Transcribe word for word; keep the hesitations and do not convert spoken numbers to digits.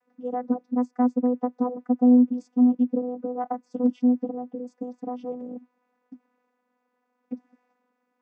Геродот рассказывает о том, как олимпийскими играми было отсрочено Термопильское сражение.